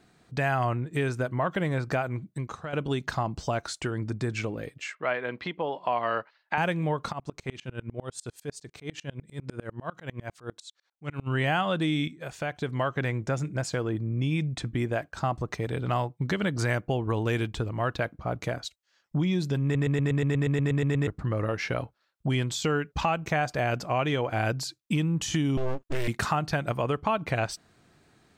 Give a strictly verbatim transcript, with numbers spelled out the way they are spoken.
down is that marketing has gotten incredibly complex during the digital age, right? And people are adding more complication and more sophistication into their marketing efforts, when in reality, effective marketing doesn't necessarily need to be that complicated. And I'll give an example related to the Martech podcast. We use the N N N to promote our show. We insert podcast ads, audio ads, into the content of other podcasts.